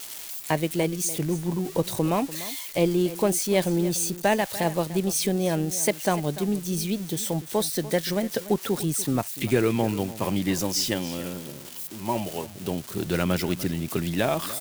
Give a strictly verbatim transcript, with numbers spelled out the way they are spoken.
avec la liste Louboulou autrement. Elle est conseillère municipale après avoir démissionné en septembre deux mille dix-huit de son poste d'adjointe au tourisme. Également donc parmi les anciens euh, membres donc, de la majorité de Nicole Villard.